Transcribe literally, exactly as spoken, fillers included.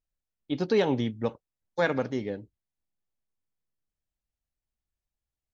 Itu tuh yang di Blok Square berarti kan?